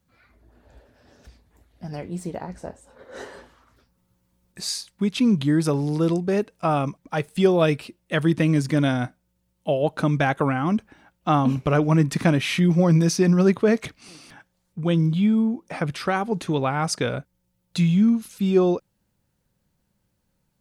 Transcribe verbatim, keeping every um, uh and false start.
And they're easy to access. Switching gears a little bit, um, I feel like everything is going to all come back around, um, but I wanted to kind of shoehorn this in really quick. When you have traveled to Alaska, do you feel